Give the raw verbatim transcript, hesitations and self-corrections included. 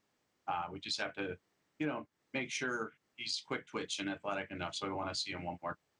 Uh, we just have to, you know, make sure he's quick twitch and athletic enough. So we want to see him one more.